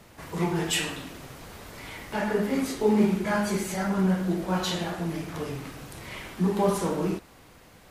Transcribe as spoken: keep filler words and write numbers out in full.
Rugăciuni. Dacă vreți, o meditație seamănă cu coacerea unei pâini. Nu pot să uit